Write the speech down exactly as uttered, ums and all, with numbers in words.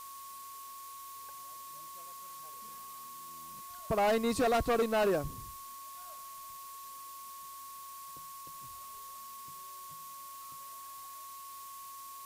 Para início aleatório.